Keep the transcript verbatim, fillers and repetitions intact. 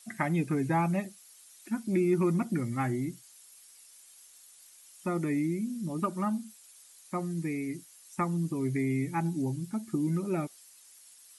khá nhiều thời gian đấy, chắc đi hơn mất nửa ngày ấy. Sau đấy nó rộng lắm, xong về xong rồi về ăn uống các thứ nữa là